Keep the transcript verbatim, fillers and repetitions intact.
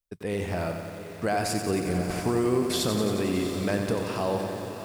that they have drastically improved some of the mental health